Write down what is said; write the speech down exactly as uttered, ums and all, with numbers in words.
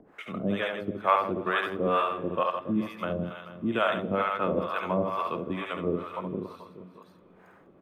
Schon Eingang zu Castle Grayskull bewacht Eastman, wieder ein Charakter aus der Masters of the Universe Comics.